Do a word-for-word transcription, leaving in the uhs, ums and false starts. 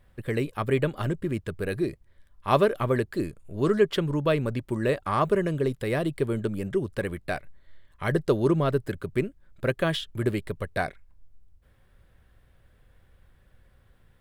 களை அவரிடம் அனுப்பி வைத்த பிறகு, அவர் அவளுக்கு ஒரு லட்சம் ரூபாய் மதிப்புள்ள ஆபரணங்களைத் தயாரிக்க வேண்டும் என்று உத்தரவிட்டார், அடுத்த ஒரு மாதத்திற்குப் பின் பிரகாஷ் விடுவிக்கப்பட்டார்.